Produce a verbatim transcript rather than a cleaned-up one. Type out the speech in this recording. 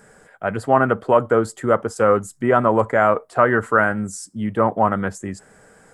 I just wanted to plug those two episodes. Be on the lookout. Tell your friends. You don't want to miss these.